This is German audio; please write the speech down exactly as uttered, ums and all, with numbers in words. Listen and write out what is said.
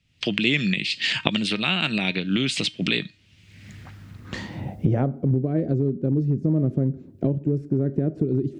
Problem nicht. Aber eine Solaranlage löst das Problem. Ja, wobei, also da muss ich jetzt nochmal nachfragen, auch du hast gesagt, ja, also ich